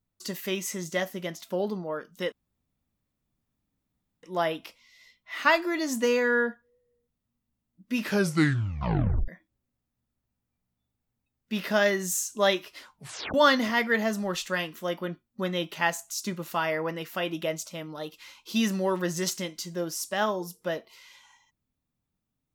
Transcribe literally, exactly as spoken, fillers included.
to face his death against Voldemort, that, like, Hagrid is there because they... Because, like, one, Hagrid has more strength. Like, when, when they cast Stupefier, when they fight against him, like, he's more resistant to those spells, but